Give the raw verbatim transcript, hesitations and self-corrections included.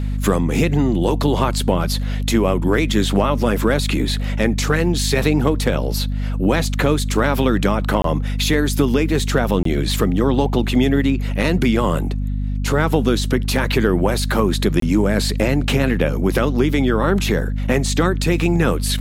From hidden local hotspots to outrageous wildlife rescues and trend-setting hotels, West Coast Traveler dot com shares the latest travel news from your local community and beyond. Travel the spectacular west coast of the U S and Canada without leaving your armchair and start taking notes